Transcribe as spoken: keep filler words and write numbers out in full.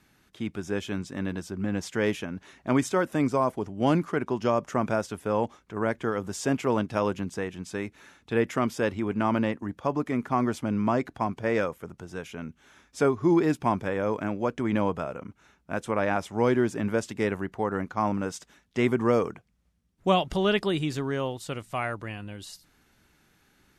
key positions in his administration. And we start things off with one critical job Trump has to fill, director of the Central Intelligence Agency. Today, Trump said he would nominate Republican Congressman Mike Pompeo for the position. So who is Pompeo and what do we know about him? That's what I asked Reuters investigative reporter and columnist David Rohde. Well, politically, he's a real sort of firebrand. There's